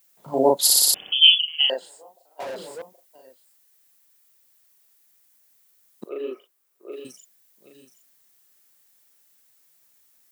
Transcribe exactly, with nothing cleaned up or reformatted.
هو بص قولي قولي قولي